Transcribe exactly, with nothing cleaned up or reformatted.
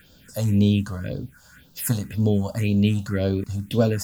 a Negro, Philip Moore, a Negro who dwelleth